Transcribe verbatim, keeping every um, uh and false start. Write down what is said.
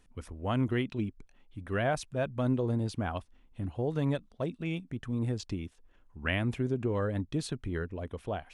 With one great leap, he grasped that bundle in his mouth, and holding it lightly between his teeth, ran through the door and disappeared like a flash.